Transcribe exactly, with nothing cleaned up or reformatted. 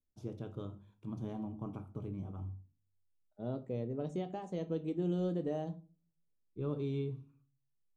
kasih aja ke teman saya yang kontraktor ini ya Bang. Oke, terima kasih ya Kak. Saya pergi dulu. Dadah. Yoi.